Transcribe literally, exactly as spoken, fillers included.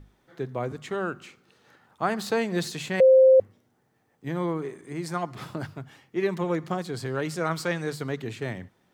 by the church. I am saying this to shame. You know, he's not, he didn't pull any punches here. He said, I'm saying this to make you ashamed.